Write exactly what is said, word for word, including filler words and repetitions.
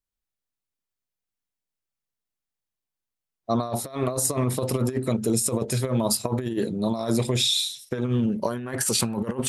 انا فعلا اصلا الفتره دي كنت لسه بتفق مع اصحابي ان انا عايز اخش فيلم اي ماكس عشان ما اجربش